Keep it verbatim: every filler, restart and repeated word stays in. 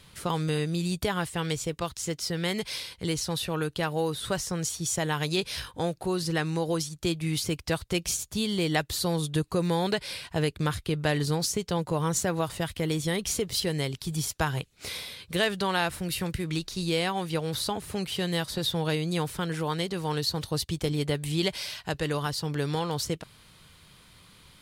Forme militaire a fermé ses portes cette semaine, laissant sur le carreau soixante-six salariés. En cause, la morosité du secteur textile et l'absence de commandes. Avec Marc et Balzan, c'est encore un savoir-faire calaisien exceptionnel qui disparaît. Grève dans la fonction publique hier. Environ cent fonctionnaires se sont réunis en fin de journée devant le centre hospitalier d'Abbeville. Appel au rassemblement lancé par